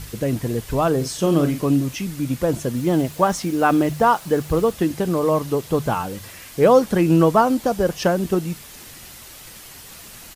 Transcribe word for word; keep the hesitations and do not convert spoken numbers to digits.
Proprietà intellettuale sono riconducibili, pensa, diviene quasi la metà del prodotto interno lordo totale e oltre il novanta per cento di